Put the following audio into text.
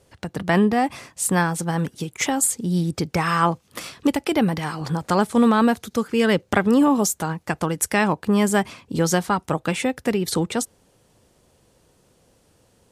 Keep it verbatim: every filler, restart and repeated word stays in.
Petr Bende s názvem Je čas jít dál. My taky jdeme dál. Na telefonu máme v tuto chvíli prvního hosta, katolického kněze Josefa Prokeše, který v současnosti